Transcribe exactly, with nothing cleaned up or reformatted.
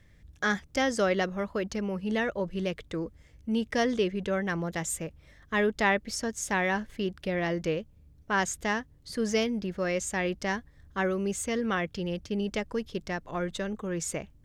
আঠটা জয়লাভৰ সৈতে মহিলাৰ অভিলেখটো নিকল ডেভিদৰ নামত আছে আৰু তাৰ পিছত ছাৰাহ ফিটগেৰাল্ডে পাঁচটা, চুজেন ডিভয়ে চাৰিটা আৰু মিচেল মাৰ্টিনে তিনিটাকৈ খিতাপ অৰ্জন কৰিছে।